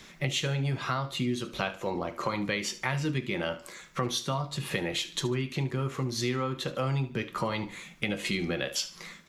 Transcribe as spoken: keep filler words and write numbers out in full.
and showing you how to use a platform like Coinbase as a beginner from start to finish to where you can go from zero to owning Bitcoin in a few minutes.